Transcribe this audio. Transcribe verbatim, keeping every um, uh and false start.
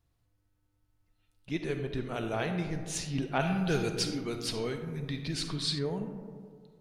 Geht er mit dem alleinigen Ziel, andere zu überzeugen, in die Diskussion?